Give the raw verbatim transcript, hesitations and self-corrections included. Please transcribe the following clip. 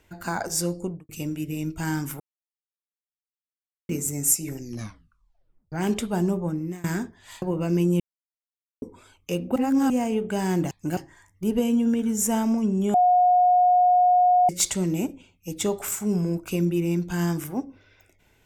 ka z'okudduka embiro empanvu ensi yonna. Abantu bano bonna bwe bamenye eggwanga lya Uganda nga libeenyumirizaamu nnyo ekitone eky'okufuumuuka embiro empanvu